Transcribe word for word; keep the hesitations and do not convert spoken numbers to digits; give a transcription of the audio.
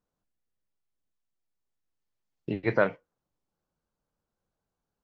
¿Y qué tal?